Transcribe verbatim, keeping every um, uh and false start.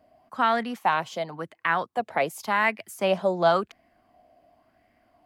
Quality fashion without the price tag. Say hello to